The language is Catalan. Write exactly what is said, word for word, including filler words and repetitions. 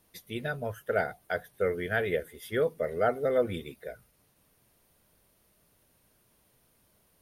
Cristina mostrà extraordinària afició per l'art de la lírica.